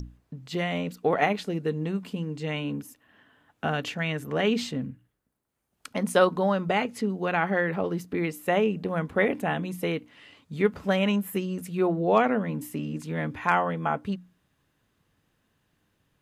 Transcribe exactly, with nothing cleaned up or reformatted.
James, or actually the New King James uh, translation. And so going back to what I heard Holy Spirit say during prayer time, he said, you're planting seeds, you're watering seeds, you're empowering my people.